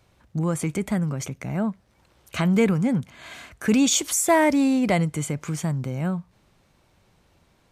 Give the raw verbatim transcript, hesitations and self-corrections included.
무엇을 뜻하는 것일까요? 간대로는 그리 쉽사리라는 뜻의 부사인데요.